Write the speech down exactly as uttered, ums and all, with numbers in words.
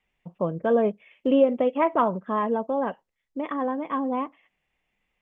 ฝนก็เลยเรียนไปแค่ สอง คลาส แล้วก็แบบไม่เอาแล้ว ๆ แล้ว